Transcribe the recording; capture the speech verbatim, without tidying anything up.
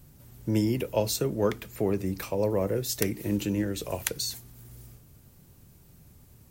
Meade also worked for the Colorado State Engineers Office.